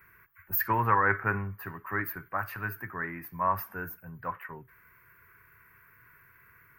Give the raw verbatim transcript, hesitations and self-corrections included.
The schools are open to recruits with bachelor's degrees, master's and doctoral degrees.